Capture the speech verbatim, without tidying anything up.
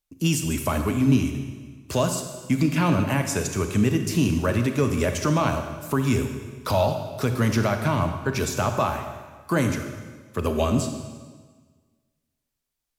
Easily find what you need. Plus, you can count on access to a committed team ready to go the extra mile for you. Call, click Grainger dot com, or just stop by. Grainger, for the ones